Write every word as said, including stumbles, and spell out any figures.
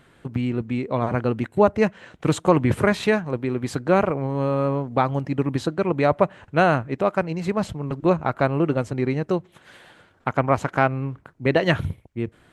lebih lebih olahraga lebih kuat ya, terus kok lebih fresh ya, lebih lebih segar, eh, bangun tidur lebih segar, lebih apa. Nah, itu akan ini sih Mas menurut gua akan lu dengan sendirinya tuh akan merasakan bedanya gitu.